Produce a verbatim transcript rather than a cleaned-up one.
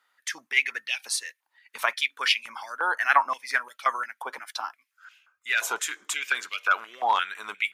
too big of a deficit if I keep pushing him harder, and I don't know if he's going to recover in a quick enough time. Yeah, so two two things about that. One, in the